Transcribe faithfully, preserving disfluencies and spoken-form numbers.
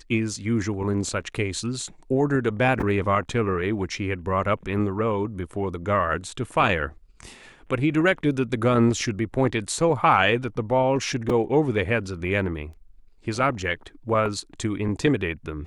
is usual in such cases, ordered a battery of artillery which he had brought up in the road before the guards to fire. But he directed that the guns should be pointed so high that the balls should go over the heads of the enemy. His object was to intimidate them.